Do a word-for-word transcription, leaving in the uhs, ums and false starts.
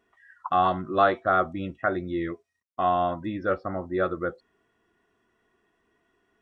Um, like I've been telling you, uh, these are some of the other websites.